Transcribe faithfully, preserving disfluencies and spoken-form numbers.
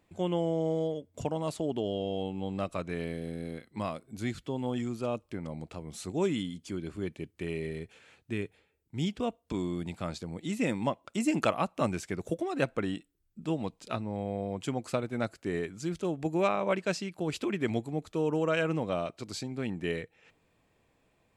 このコロナ騒動の中で、まあ、ズイフト のユーザーっていうのはもう多分すごい勢いで増えてて、で、ミートアップに関しても以前、まあ、以前からあったんですけど、ここまでやっぱりどうも、あのー、注目されてなくて、ズイフト 僕はわりかしこう一人で黙々とローラーやるのがちょっとしんどいんで、